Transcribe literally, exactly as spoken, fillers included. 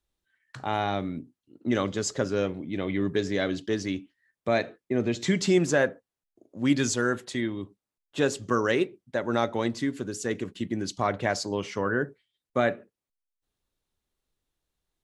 um, you know, just because of, you know, you were busy, I was busy. But, you know, there's two teams that we deserve to just berate that we're not going to for the sake of keeping this podcast a little shorter. But